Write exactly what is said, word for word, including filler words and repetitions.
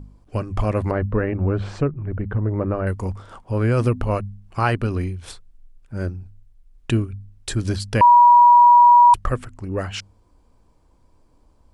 One part of my brain was certainly becoming maniacal, while the other part, I believes, and do to this day, is perfectly rational.